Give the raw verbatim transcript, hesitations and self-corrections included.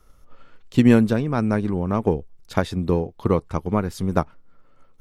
김 위원장이 만나길 원하고 자신도 그렇다고 말했습니다.